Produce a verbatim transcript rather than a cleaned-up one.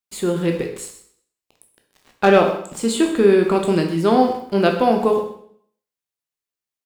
se répètent. Alors, c'est sûr que quand on a dix ans, on n'a pas encore